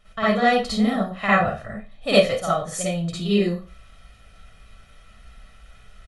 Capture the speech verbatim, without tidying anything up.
I'd like to know, however, if it's all the same to you.